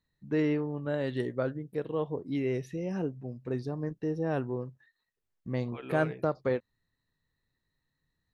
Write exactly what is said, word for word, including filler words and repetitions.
de una de J Balvin que es rojo y de ese álbum, precisamente ese álbum, me encanta, Colores. pero